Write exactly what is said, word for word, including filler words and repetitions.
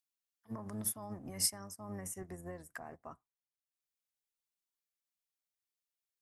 Ama bunu son yaşayan son nesil bizleriz galiba.